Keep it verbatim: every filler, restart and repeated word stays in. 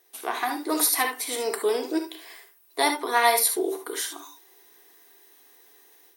verhandlungstaktischen Gründen der Preis hochgeschraubt.